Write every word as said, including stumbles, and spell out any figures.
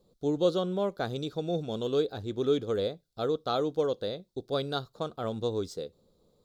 পূৰ্বজন্মৰ কাহিনীসমূহ মনলৈ আহিবলৈ ধৰে আৰু তাৰ ওপৰতে উপন্যাসখন আৰম্ভ হৈছে।